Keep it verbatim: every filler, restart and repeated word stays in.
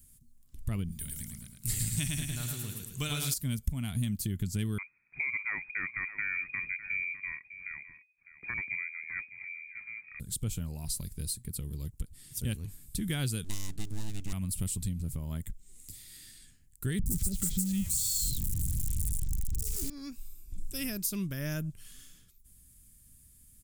Probably didn't do anything with it. Nothing with it. But, but I was just going to point out him, too, because they were... Especially in a loss like this, it gets overlooked. But Certainly. yeah, two guys that did really good job on special teams, I felt like. Great special teams. Mm, they had some bad...